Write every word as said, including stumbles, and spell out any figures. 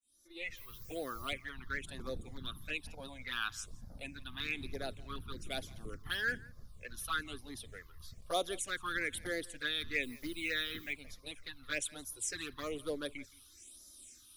Aviation was born right here in the great state of Oklahoma thanks to oil and gas and the demand to get out to oil fields faster to repair and to sign those lease agreements. Projects like we're going to experience today, again, B D A making significant investments, the city of Bartlesville making